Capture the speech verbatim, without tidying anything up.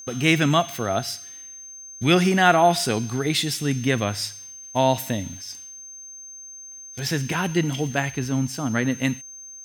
but gave him up for us, will he not also graciously give us all things? So it says God didn't hold back his own son, right? And, and